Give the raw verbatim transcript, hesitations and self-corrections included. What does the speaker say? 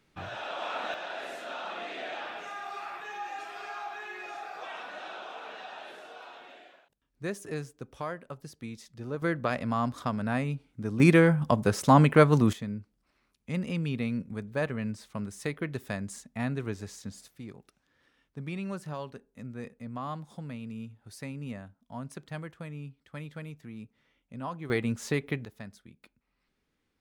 This is the part of the speech delivered by Imam Khamenei, the leader of the Islamic Revolution, in a meeting with veterans from the Sacred Defense and the Resistance Field. The meeting was held in the Imam Khomeini Husseiniya on September twentieth, twenty twenty-three, inaugurating Sacred Defense Week.